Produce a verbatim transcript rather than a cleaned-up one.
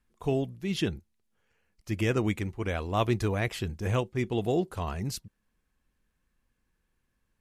called Vision. Together we can put our love into action to help people of all kinds